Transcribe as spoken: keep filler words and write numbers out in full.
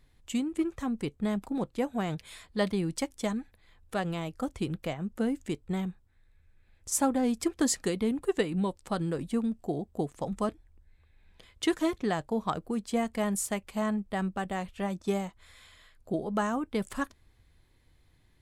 chuyến viếng thăm Việt Nam của một giáo hoàng là điều chắc chắn và Ngài có thiện cảm với Việt Nam. Sau đây, chúng tôi sẽ gửi đến quý vị một phần nội dung của cuộc phỏng vấn. Trước hết là câu hỏi của Jagan Saikan Dambadaraya của báo The Fact.